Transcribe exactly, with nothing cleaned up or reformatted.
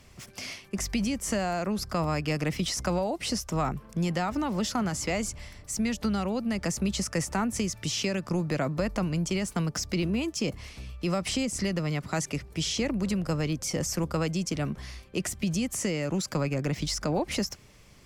Экспедиция Русского географического общества недавно вышла на связь с Международной космической станцией из пещеры Грубер. Об этом интересном эксперименте и вообще исследовании абхазских пещер будем говорить с руководителем экспедиции Русского географического общества.